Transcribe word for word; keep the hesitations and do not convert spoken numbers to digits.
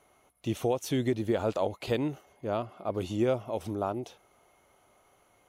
die Vorzüge, die wir halt auch kennen, ja, aber hier auf dem Land